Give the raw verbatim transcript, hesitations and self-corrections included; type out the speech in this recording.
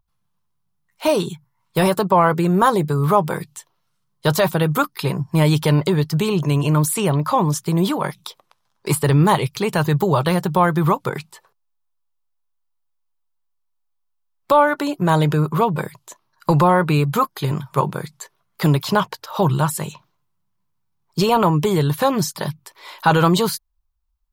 Hej, jag heter Barbie Malibu Robert. Jag träffade Brooklyn när jag gick en utbildning inom scenkonst i New York. Visst är det märkligt att vi båda heter Barbie Robert? Barbie Malibu Robert och Barbie Brooklyn Robert kunde knappt hålla sig. Genom bilfönstret hade de just